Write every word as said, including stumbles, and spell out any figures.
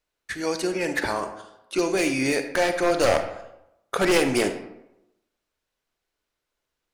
石油精炼厂就位于该州的克列缅。